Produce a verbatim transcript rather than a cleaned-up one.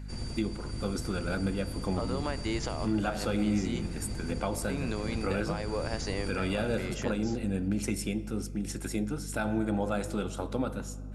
digo, por todo esto de la Edad Media fue como un lapso ahí este, de pausa en el progreso, pero ya después por ahí en el mil seiscientos, mil setecientos estaba muy de moda esto de los autómatas.